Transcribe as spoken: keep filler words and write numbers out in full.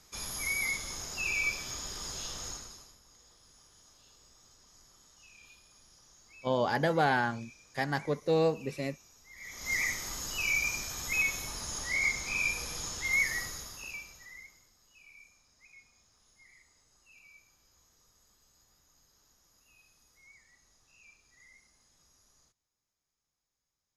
Oh, ada Bang. Kan aku tuh biasanya